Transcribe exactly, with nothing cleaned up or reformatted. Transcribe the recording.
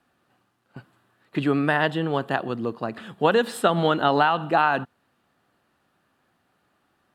Could you imagine what that would look like? What if someone allowed God